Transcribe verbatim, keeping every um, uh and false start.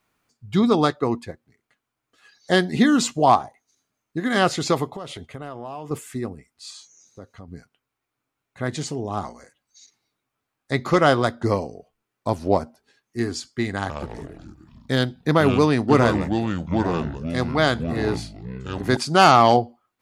do the let go technique. And here's why. You're going to ask yourself a question. Can I allow the feelings that come in? Can I just allow it? And could I let go of what is being activated? And am I willing? Would I let go? And when is, if it's now,